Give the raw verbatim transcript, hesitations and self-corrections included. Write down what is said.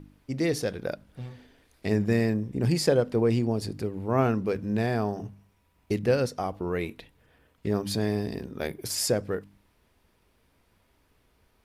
he did set it up. Mm-hmm. And then, you know, he set up the way he wants it to run, but now it does operate, you know what I'm saying, like separate